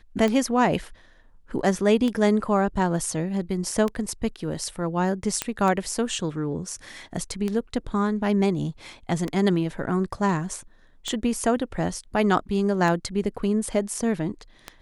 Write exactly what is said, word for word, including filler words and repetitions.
that his wife, who as Lady Glencora Palliser had been so conspicuous for a wild disregard of social rules as to be looked upon by many as an enemy of her own class, should be so depressed by not being allowed to be the Queen's head servant,